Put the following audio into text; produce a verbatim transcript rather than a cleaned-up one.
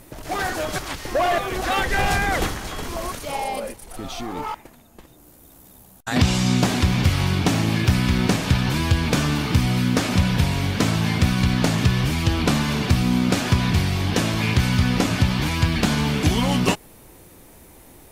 Dead. Good shooting. I